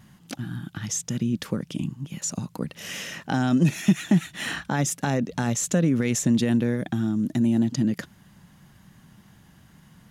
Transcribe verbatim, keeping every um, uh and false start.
Uh, I study twerking. Yes, awkward. Um, I, I, I study race and gender um, and the unintended